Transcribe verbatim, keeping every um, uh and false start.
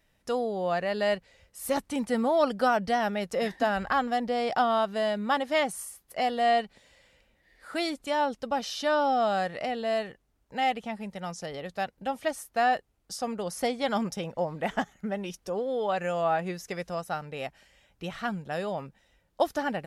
år, eller sätt inte mål, goddammit, utan använd dig av manifest, eller skit i allt och bara kör, eller nej, det kanske inte någon säger, utan de flesta som då säger någonting om det här med nytt år och hur ska vi ta oss an det, det handlar ju om, ofta handlar det